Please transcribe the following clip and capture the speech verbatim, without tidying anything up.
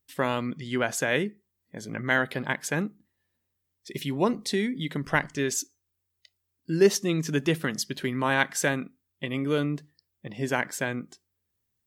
from the U S A. He has an American accent. So if you want to, you can practice listening to the difference between my accent in England and his accent